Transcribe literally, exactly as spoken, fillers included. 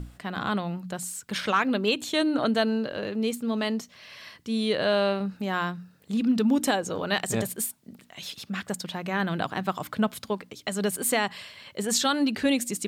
keine Ahnung, das geschlagene Mädchen und dann äh, im nächsten Moment die, äh, ja, liebende Mutter so, ne? Also ja. das ist, ich, ich mag das total gerne und auch einfach auf Knopfdruck. Ich, also das ist ja, es ist schon die Königsdisziplin